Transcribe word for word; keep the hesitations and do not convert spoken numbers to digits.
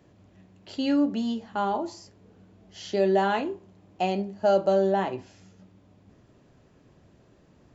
Q B House Shirleen and Herbalife